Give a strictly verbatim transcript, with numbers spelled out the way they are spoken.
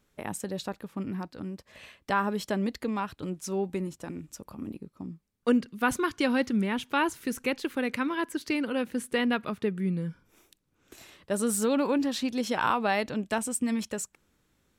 der erste, der stattgefunden hat. Und da habe ich dann mitgemacht und so bin ich dann zur Comedy gekommen. Und was macht dir heute mehr Spaß, für Sketche vor der Kamera zu stehen oder für Stand-up auf der Bühne? Das ist so eine unterschiedliche Arbeit und das ist nämlich das